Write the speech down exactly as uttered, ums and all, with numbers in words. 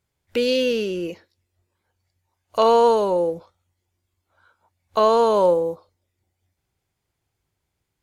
B O O